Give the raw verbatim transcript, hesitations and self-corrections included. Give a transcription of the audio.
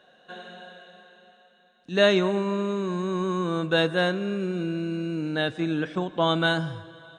لينبذن في الحطمة